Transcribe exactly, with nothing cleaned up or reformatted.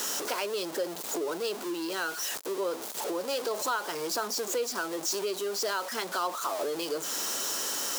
概念跟国内不一样。如果国内的话，感觉上是非常的激烈，就是要看高考的那个